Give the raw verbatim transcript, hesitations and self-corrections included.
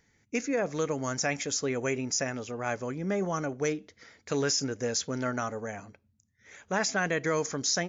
If you have little ones anxiously awaiting Santa's arrival, you may want to wait to listen to this when they're not around. Last night I drove from Saint